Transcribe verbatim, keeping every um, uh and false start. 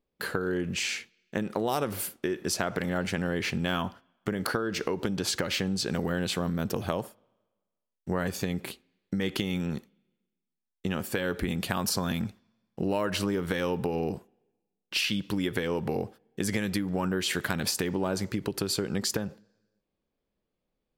encourage, and a lot of it is happening in our generation now, but encourage open discussions and awareness around mental health, where I think making, you know, therapy and counseling largely available, cheaply available, is going to do wonders for kind of stabilizing people to a certain extent.